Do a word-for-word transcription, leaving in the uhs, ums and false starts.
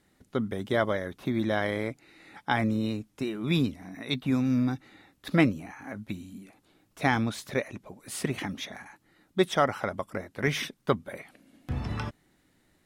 طب في ولاية أني تأوين إديوم ثمانية بي تاموس ترقلبو سري خمسة بتشار خلا بقرات رش طبي